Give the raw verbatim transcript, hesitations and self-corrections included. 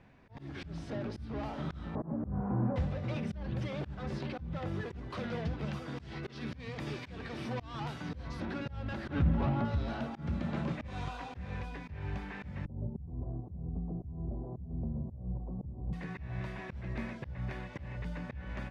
Je sais le soir, l'aube exaltée ainsi qu'un peuple de colombes. Et j'ai vu quelquefois ce que la mer peut voir.